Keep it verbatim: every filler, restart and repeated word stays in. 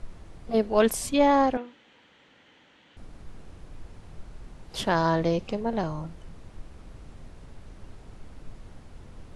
Me bolsearon. Chale, qué mala onda.